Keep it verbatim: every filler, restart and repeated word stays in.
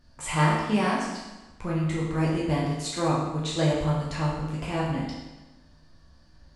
hat?" he asked, pointing to a brightly banded straw which lay upon the top of the cabinet.